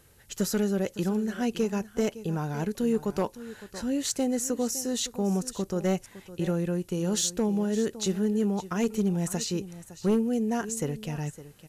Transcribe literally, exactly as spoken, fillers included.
人それぞれいろんな背景があって今があるということ、そういう視点で過ごす思考を持つことで、いろいろいてよしと思える自分にも相手にも優しいウィンウィンなセルフケアライフ。